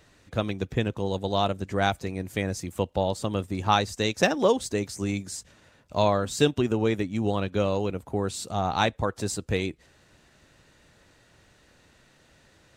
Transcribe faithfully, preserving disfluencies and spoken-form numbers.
becoming the pinnacle of a lot of the drafting in fantasy football. Some of the high stakes and low stakes leagues are simply the way that you want to go. And of course, uh, I participate